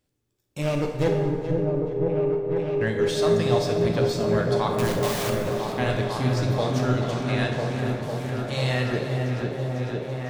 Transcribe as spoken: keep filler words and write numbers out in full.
And then there's something else I picked up somewhere talking about kind of the cutesy culture in Japan. And